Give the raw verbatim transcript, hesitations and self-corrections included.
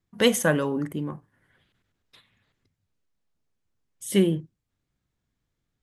Pesa lo último. Sí.